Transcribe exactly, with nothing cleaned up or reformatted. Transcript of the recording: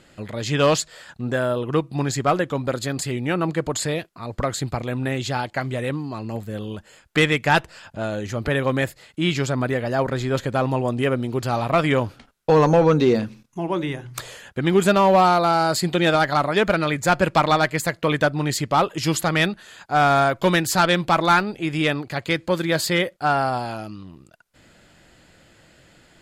els regidors del grup municipal de Convergència i Unió, nom que potser al pròxim Parlem-ne ja canviarem, el nou del PDeCAT. Eh, Joan Pere Gómez i Josep Maria Gallau, regidors, què tal? Molt bon dia, benvinguts a la ràdio. Hola, molt bon dia. Molt bon dia. Benvinguts de nou a la sintonia de la ràdio per analitzar, per parlar d'aquesta actualitat municipal. Justament eh, començàvem parlant i dient que aquest podria ser... Eh,